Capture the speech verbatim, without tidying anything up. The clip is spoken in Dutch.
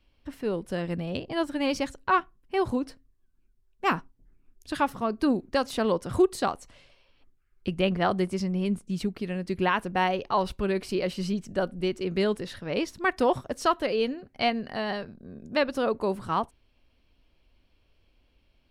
Gevuld uh, René. En dat René zegt, ah, heel goed. Ja, ze gaf gewoon toe dat Charlotte goed zat. Ik denk wel, dit is een hint, die zoek je er natuurlijk later bij als productie, als je ziet dat dit in beeld is geweest. Maar toch, het zat erin en uh, we hebben het er ook over gehad.